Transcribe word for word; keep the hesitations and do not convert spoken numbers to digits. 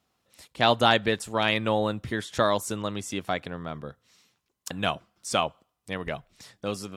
Cal Dybitz, Ryan Nolan, Pierce Charleston. Let me see if I can remember. No. So there we go. Those are the